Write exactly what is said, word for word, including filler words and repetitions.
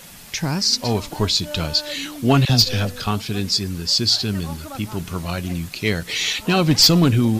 Trust? Oh, of course it does. One has to have confidence in the system and the people providing you care. Now, if it's someone who